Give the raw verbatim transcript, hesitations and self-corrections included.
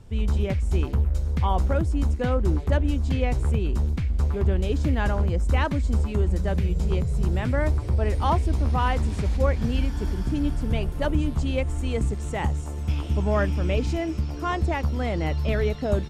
W G X C. All proceeds go to W G X C. Your donation not only establishes you as a W G X C member, but it also provides the support needed to continue to make W G X C a success. For more information, contact Lynn at area code